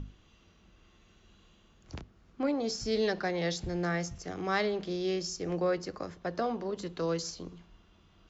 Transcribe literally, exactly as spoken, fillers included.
Мы не сильно, конечно, Настя, маленький есть семь годиков, потом будет осень.